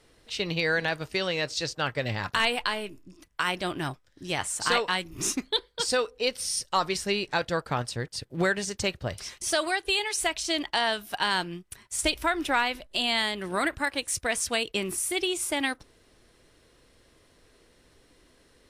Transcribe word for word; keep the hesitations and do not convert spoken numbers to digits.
here, and I have a feeling that's just not going to happen. I, I, I don't know. Yes. So, I, I... so it's obviously outdoor concerts. Where does it take place? So we're at the intersection of um, State Farm Drive and Rohnert Park Expressway in City Center.